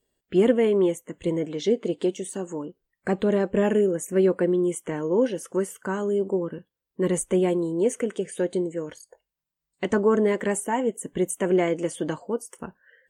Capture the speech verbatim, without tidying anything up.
Первое место принадлежит реке Чусовой, которая прорыла свое каменистое ложе сквозь скалы и горы на расстоянии нескольких сотен верст. Эта горная красавица представляет для судоходства